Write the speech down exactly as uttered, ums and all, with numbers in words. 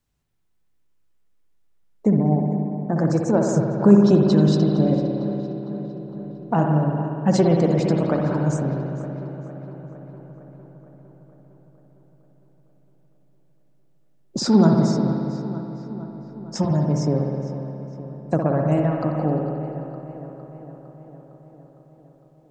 でも、なんか実はすっごい緊張してて、あの、初めての人とかに話すの。そうなんですよ。そうなんですよ。だからね、なんかこ